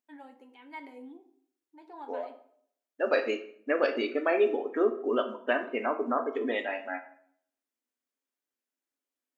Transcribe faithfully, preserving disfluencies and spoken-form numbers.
rồi tình cảm gia đình, nói chung là Ủa, vậy. nếu vậy thì nếu vậy thì cái mấy cái bộ trước của Lật Mặt Tám thì nó cũng nói về chủ đề này mà.